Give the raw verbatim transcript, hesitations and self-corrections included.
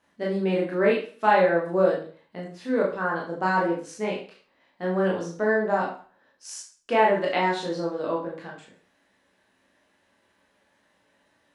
Then he made a great fire of wood and threw upon it the body of the snake, and when it was burned up, scattered the ashes over the open country.